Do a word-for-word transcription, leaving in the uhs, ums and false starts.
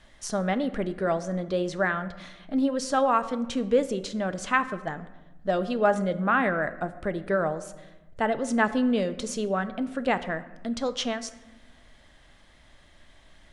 So many pretty girls in a day's round, and he was so often too busy to notice half of them, though he was an admirer of pretty girls, that it was nothing new to see one and forget her until chance